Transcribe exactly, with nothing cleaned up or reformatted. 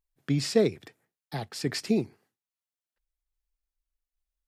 Be saved. Acts sixteen.